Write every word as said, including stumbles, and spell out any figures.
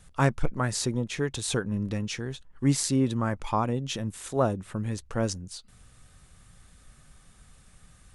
I put my signature to certain indentures, received my pottage, and fled from his presence.